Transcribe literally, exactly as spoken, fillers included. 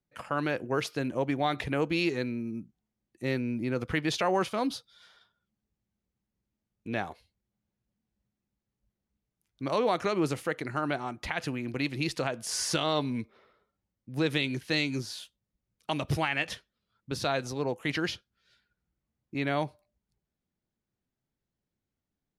Hermit worse than Obi-Wan Kenobi in in you know the previous Star Wars films? No. I mean, Obi-Wan Kenobi was a freaking hermit on Tatooine, but even he still had some living things on the planet besides little creatures. You know?